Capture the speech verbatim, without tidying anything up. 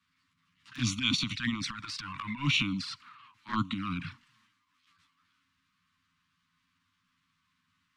is this, if you're taking notes, write this down. Emotions are good.